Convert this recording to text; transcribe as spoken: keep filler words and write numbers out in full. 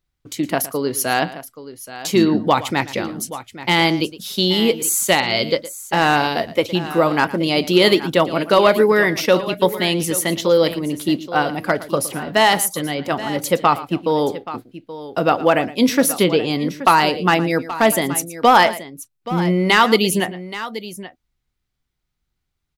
to Tuscaloosa to watch Mac Jones. And he said uh, that he'd grown up in the idea that you don't want to go everywhere and show people things, essentially like I'm going to keep uh, my cards close to my vest and I don't want to tip off people about what I'm interested in by my mere presence. But now that he's not... now that he's not